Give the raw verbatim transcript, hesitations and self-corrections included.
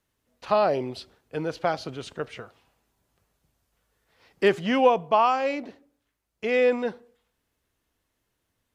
times in this passage of Scripture. If you abide in